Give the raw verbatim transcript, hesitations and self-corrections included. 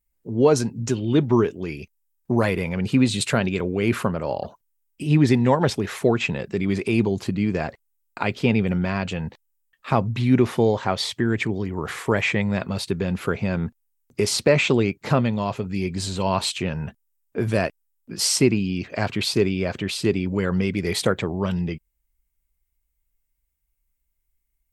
wasn't deliberately writing. I mean, he was just trying to get away from it all. He was enormously fortunate that he was able to do that. I can't even imagine how beautiful, how spiritually refreshing that must have been for him, especially coming off of the exhaustion that city after city after city, where maybe they start to run together.